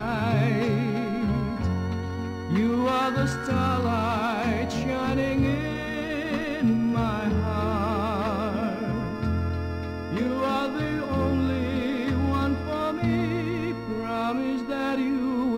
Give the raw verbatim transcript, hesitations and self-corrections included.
You are the starlight shining in my heart. You are the only one for me. Promise that you